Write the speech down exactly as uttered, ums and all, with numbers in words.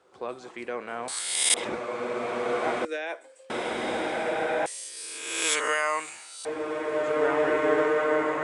plugs if you don't know. After that, there's a ground. There's a ground right here.